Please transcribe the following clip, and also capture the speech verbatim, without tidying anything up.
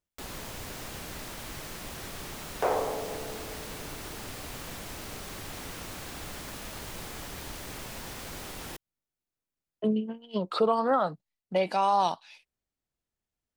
음 그러면 내가